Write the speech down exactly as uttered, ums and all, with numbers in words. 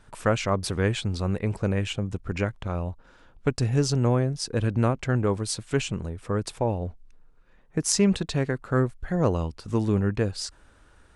fresh observations on the inclination of the projectile, but to his annoyance it had not turned over sufficiently for its fall. It seemed to take a curve parallel to the lunar disk.